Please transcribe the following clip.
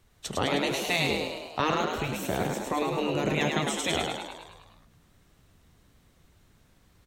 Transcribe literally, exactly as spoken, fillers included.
Tra'n ei lle ar y priffordd rhwng Hwngari ac Awstria.